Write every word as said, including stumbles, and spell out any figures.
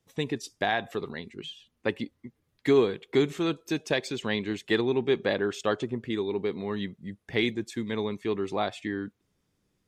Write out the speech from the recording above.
think it's bad for the Rangers. Like, good. Good for the, the Texas Rangers. Get a little bit better. Start to compete a little bit more. You you paid the two middle infielders last year